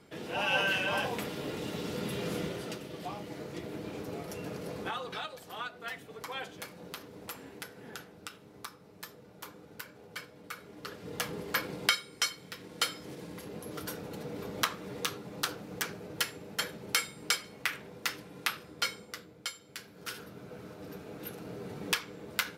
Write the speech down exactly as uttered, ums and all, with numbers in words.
Now the metal's hot, thanks for the question.